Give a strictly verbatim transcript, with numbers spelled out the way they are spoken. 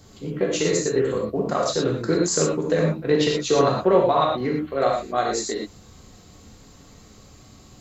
fiindcă ce este de făcut, astfel încât să-l putem recepționa, probabil, fără a fi mare expedie.